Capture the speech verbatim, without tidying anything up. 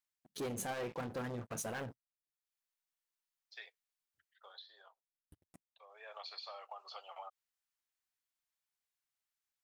quién sabe cuántos años pasarán. Sí, coincido. Todavía no se sabe cuántos años más.